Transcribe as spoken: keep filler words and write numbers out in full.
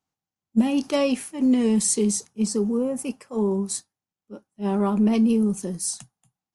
May Day for nurses is a worthy cause, but there are many others.